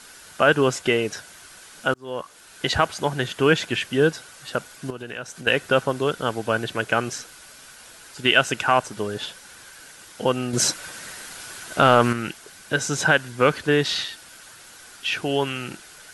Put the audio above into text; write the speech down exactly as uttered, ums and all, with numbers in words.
Baldur's Gate. Also, ich hab's noch nicht durchgespielt. Ich habe nur den ersten Eck davon durch. Ah, wobei nicht mal ganz. So die erste Karte durch. Und ähm, es ist halt wirklich schon